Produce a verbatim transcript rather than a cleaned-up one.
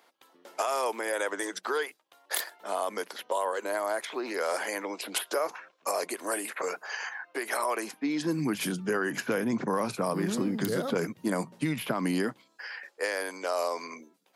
Oh, man, everything's great. Uh, I'm at the spa right now, actually, uh, handling some stuff, uh, getting ready for big holiday season, which is very exciting for us, obviously, mm, because yeah. it's a you know huge time of year. And um,